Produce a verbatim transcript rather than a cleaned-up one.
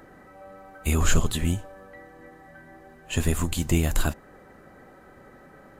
Et aujourd'hui, je vais vous guider à travers